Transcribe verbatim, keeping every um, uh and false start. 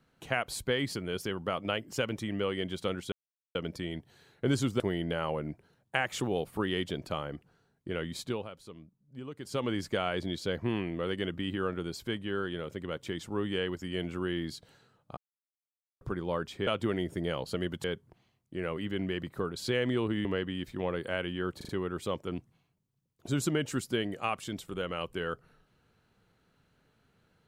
cap space in this. They were about seventeen million dollars, just under seventeen. And this was between now and actual free agent time. You know, you still have some – you look at some of these guys and you say, hmm, are they going to be here under this figure? You know, think about Chase Rouillet with the injuries. Uh, pretty large hit. Not doing anything else. I mean, but, you know, even maybe Curtis Samuel, who maybe if you want to add a year to it or something. So there's some interesting options for them out there.